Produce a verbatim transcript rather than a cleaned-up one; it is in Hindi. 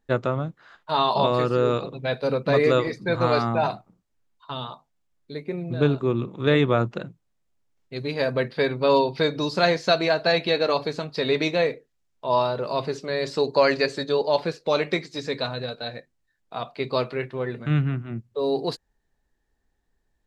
जाता मैं। हाँ, ऑफिस और से होता तो बेहतर होता, ये भी मतलब इससे तो बचता। हाँ, हाँ, लेकिन अ, बिल्कुल वही बात है। ये भी है, बट फिर वो फिर दूसरा हिस्सा भी आता है कि अगर ऑफिस हम चले भी गए, और ऑफिस में सो कॉल्ड जैसे जो ऑफिस पॉलिटिक्स जिसे कहा जाता है आपके कॉर्पोरेट वर्ल्ड में, हम्म हम्म हम्म। तो